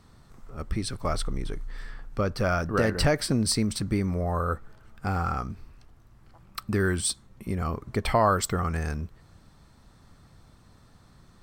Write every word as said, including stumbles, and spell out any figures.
a piece of classical music. But uh, right, Dead right. Texan seems to be more. Um, there's you know guitars thrown in.